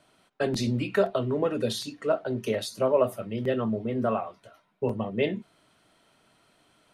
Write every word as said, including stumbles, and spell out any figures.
Ens indica el número de cicle en què es troba la femella en el moment de l'alta, normalment